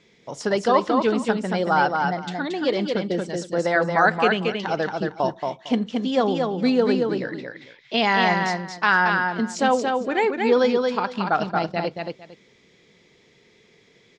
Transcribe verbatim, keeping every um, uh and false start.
So they go, so they from, go doing from doing something they love, love and then and turning, turning it into, into a business where they're marketing, marketing it to other people, people can, can feel, feel really, really weird. weird. And, and, um, and so, so what, what I really, really talking about with magnetic